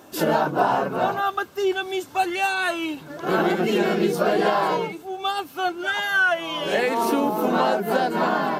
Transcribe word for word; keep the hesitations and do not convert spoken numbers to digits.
sulla barba. Una mattina mi sbagliai, una mattina mi sbagliai, fumazzanai, e su fumazzanai.